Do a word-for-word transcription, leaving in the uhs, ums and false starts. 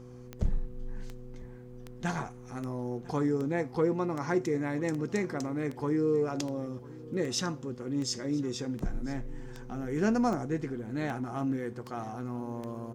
だからあのこういうねこういうものが入っていないね無添加のねこういうあのねシャンプーとリンスがいいんでしょみたいなねあのいろんなものが出てくるよね。あのアムウェイとかあの